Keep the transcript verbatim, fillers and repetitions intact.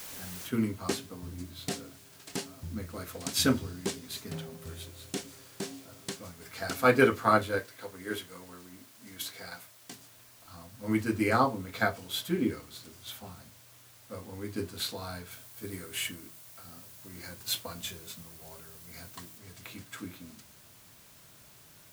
and the tuning possibilities uh, uh, make life a lot simpler using a skin tone versus uh, going with C A F. I did a project a couple of years ago where we used C A F. Um, when we did the album at Capitol Studios, it was fine. But when we did this live video shoot, uh, we had the sponges and the water, and we had to, we had to keep tweaking